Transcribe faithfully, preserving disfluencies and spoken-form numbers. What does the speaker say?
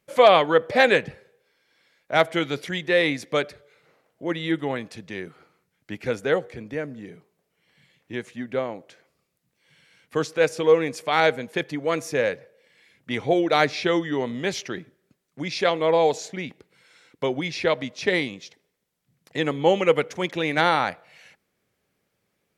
uh, repented after the three days, but what are you going to do? Because they'll condemn you if you don't. First Thessalonians five and fifty-one said, behold, I show you a mystery. We shall not all sleep, but we shall be changed in a moment of a twinkling eye,